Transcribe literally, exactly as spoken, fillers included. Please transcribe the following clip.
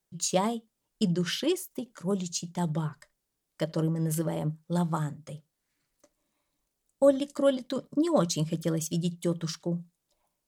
чай и душистый кроличий табак, который мы называем лавандой. Олли Кролиту не очень хотелось видеть тетушку.